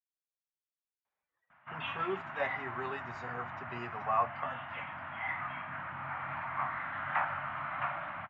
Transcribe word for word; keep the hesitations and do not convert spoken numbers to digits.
He proved that he really deserved to be the wild card pick.